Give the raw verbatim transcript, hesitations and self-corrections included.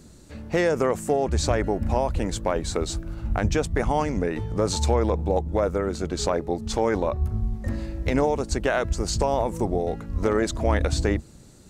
Here there are four disabled parking spaces, and just behind me there's a toilet block where there is a disabled toilet. In order to get up to the start of the walk, there is quite a steep